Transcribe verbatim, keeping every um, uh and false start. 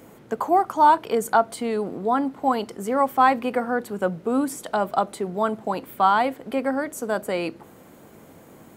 The core clock is up to one point zero five gigahertz with a boost of up to one point five gigahertz, so that's a